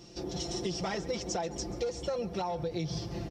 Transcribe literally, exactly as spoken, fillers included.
Ich weiß nicht, seit gestern, glaube ich.